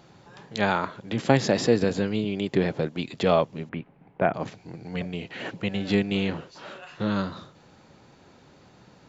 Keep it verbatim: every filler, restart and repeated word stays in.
Yeah, define success doesn't mean you need to have a big job, a big type of many manager name. Ah,